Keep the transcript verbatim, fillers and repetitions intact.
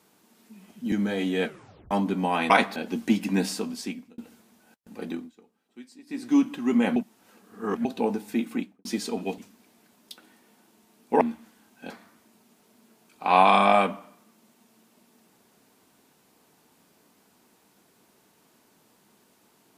you may uh, undermine right, uh, the bigness of the signal by doing so. So it's, it is good to remember what are the frequencies of what. Or, uh, uh,